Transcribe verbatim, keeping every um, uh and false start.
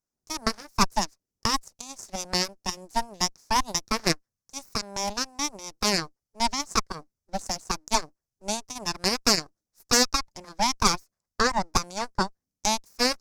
कि महासचिव H E श्रीमान तंजन लक्सर ने कहा कि सम्मेलन में नेताओं, निवेशकों, विशेषज्ञों, नीति निर्माताओं, स्टार्टअप इनोवेटर्स और उद्यमियों को एक साथ